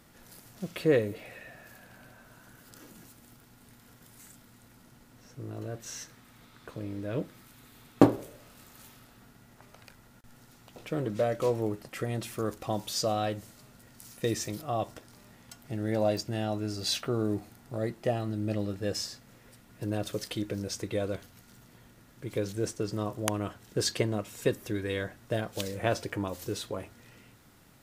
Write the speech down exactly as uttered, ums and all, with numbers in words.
Okay. So now that's cleaned out. Turned it back over with the transfer pump side facing up and realize now there's a screw right down the middle of this, and that's what's keeping this together, because this does not want to, this cannot fit through there that way. It has to come out this way.